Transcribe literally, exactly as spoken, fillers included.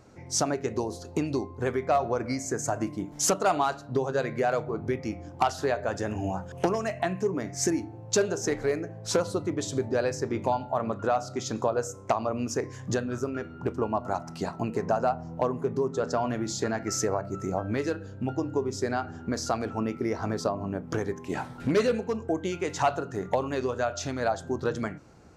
समय के दोस्त इंदु रेबिका वर्गीस से शादी की। सत्रह मार्च दो हज़ार ग्यारह को एक बेटी आश्रया का जन्म हुआ। उन्होंने एंथुर में श्री चंद्रशेखरेंद्र सरस्वती विश्वविद्यालय से बीकॉम और मद्रास क्रिश्चियन कॉलेज ताम्रम से जर्नलिज्म में डिप्लोमा प्राप्त किया। उनके दादा और उनके दो चाचाओं ने भी सेना की सेवा की थी और मेजर मुकुंद को भी सेना में शामिल होने के लिए हमेशा उन्होंने प्रेरित किया। मेजर मुकुंद ओटी के छात्र थे और उन्हें दो हज़ार छह में राजपूत रेजिमेंट